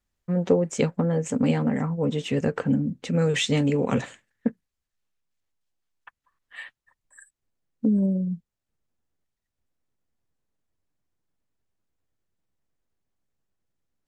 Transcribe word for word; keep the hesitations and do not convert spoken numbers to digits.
他们都结婚了，怎么样了？然后我就觉得可能就没有时间理我了。嗯，